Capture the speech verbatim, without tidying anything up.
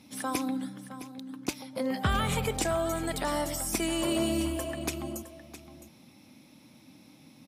phone, and I had control in the driver's seat.